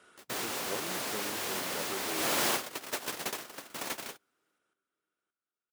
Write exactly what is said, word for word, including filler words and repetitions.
because one thing will never leave.